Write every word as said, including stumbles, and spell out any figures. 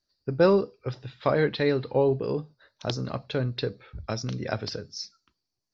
The bill of the fire-tailed awlbill has an upturned tip, as in the avocets.